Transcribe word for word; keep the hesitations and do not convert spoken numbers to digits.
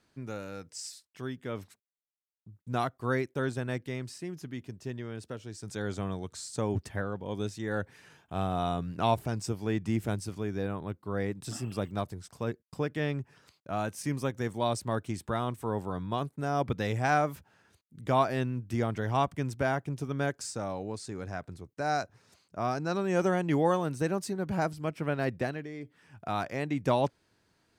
The streak of not great Thursday night games seems to be continuing, especially since Arizona looks so terrible this year. Um, offensively, defensively, they don't look great. It just seems like nothing's cl- clicking. Uh, it seems like they've lost Marquise Brown for over a month now, but they have gotten DeAndre Hopkins back into the mix, so we'll see what happens with that. Uh, and then on the other end, New Orleans, they don't seem to have as much of an identity. Uh, Andy Dalton